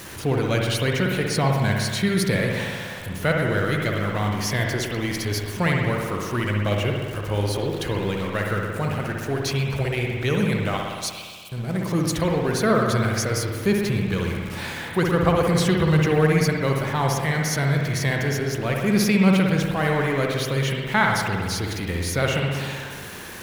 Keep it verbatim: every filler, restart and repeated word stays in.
Florida legislature kicks off next Tuesday. In February, Governor Ron DeSantis released his Framework for Freedom budget proposal, totaling a record one hundred fourteen point eight billion dollars. And that includes total reserves in excess of fifteen billion dollars. With Republican supermajorities in both the House and Senate, DeSantis is likely to see much of his priority legislation passed during the sixty-day session.